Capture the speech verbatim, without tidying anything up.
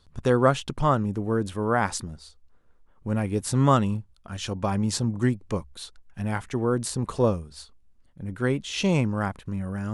But there rushed upon me the words of Erasmus, "When I get some money, I shall buy me some Greek books, and afterwards some clothes." And a great shame wrapped me around.